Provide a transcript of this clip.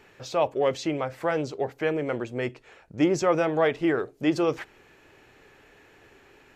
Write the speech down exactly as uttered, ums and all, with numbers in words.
myself, or I've seen my friends or family members make. These are them right here. These are the